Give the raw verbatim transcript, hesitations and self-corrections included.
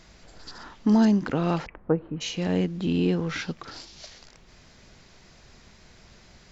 майнкрафт похищает девушек